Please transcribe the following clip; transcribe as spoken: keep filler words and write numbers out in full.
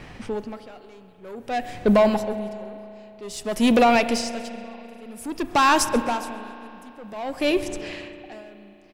Bijvoorbeeld mag je alleen lopen, de bal mag ook niet hoog. Dus wat hier belangrijk is, is dat je de bal altijd in de voeten paast in plaats van een diepe bal geeft.